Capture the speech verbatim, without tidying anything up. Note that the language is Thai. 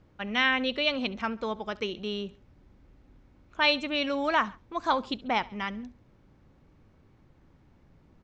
วันหน้านี้ก็ยังเห็นทำตัวปกติดีใครจะไปรู้ล่ะว่าเขาคิดแบบนั้น